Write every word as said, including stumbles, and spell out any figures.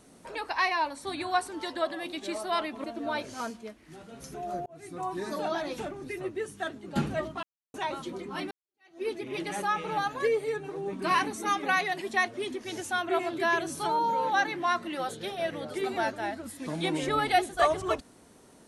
Nu ka ayala so eu asum te do me ci sorry pentru mai cante. Sorry. Rudini bistar de ai pide pide sambro am. Gar sambra eu bichar pide pide sambro am gar sorry maclios. Quem é rudo sta bata. Im show desse aqui